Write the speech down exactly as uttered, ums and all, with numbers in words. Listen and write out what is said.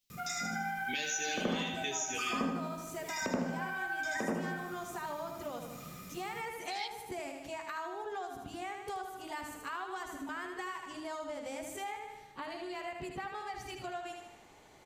Mais c'est un moyen désiré. Cuando se maravillaban y decían unos a otros, ¿quién es este que aún los vientos y las aguas manda y le obedece? Aleluya, repitamos versículo veinte.